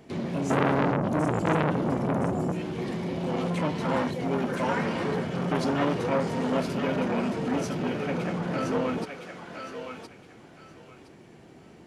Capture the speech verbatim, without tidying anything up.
There's another car to the left of the other one recently. I can't, I don't know what it's